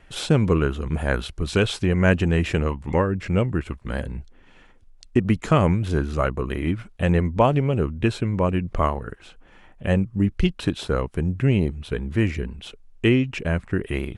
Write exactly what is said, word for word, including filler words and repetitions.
symbolism has possessed the imagination of large numbers of men, it becomes, as I believe, an embodiment of disembodied powers, and repeats itself in dreams and visions age after age.